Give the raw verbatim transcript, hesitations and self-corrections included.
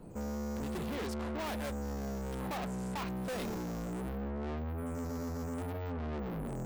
You can hear it's quite a, quite a fat thing.